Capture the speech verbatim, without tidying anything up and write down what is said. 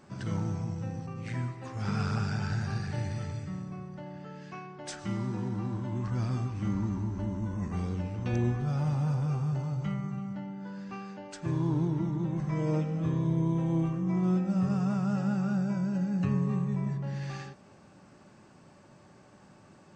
Don't you cry, Turaluralura, Turaluralai.